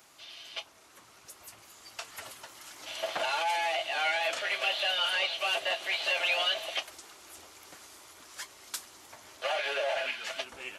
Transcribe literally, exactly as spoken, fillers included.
Alright, alright, pretty much on the high spot, that three seventy-one. Roger that.